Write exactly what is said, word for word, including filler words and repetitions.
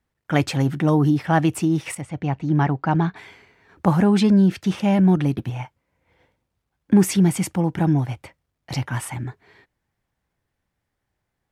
Klečeli v dlouhých lavicích se sepjatýma rukama, pohroužení v tiché modlitbě. Musíme si spolu promluvit, řekla jsem.